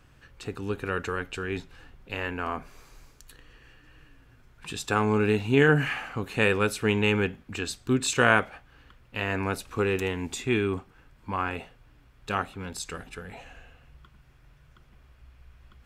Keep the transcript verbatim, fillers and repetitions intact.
take a look at our directories, and uh, just downloaded it here. Okay, let's rename it just Bootstrap, and let's put it into my documents directory.